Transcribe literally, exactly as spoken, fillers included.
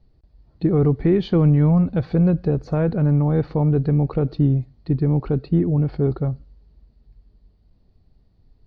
Die Europäische Union erfindet derzeit eine neue Form der Demokratie, die Demokratie ohne Völker.